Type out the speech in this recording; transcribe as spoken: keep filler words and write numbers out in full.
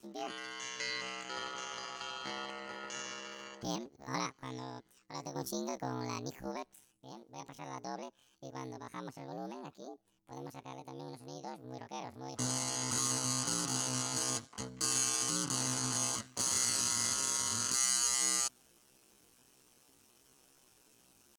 Bien, ahora cuando ahora tengo un single con la Nick Hubert. Bien, voy a pasar la doble y cuando bajamos el volumen aquí podemos sacarle también unos sonidos muy rockeros, muy...